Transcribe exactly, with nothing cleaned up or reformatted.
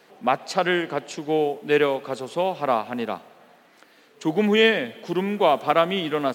마차를 갖추고 내려가소서 하라 하니라. 조금 후에 구름과 바람이 일어나서